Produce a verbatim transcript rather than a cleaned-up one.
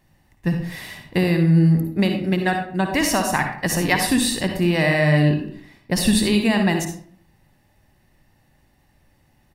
Øhm, men men når, når det så er sagt, altså jeg synes, at det er, jeg synes ikke, at man